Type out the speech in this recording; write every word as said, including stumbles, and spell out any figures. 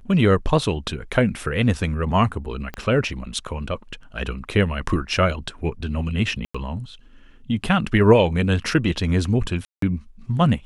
When you are puzzled to account for anything remarkable in a clergyman's conduct, I don't care, my poor child, to what denomination he belongs, you can't be wrong in attributing his motive to money.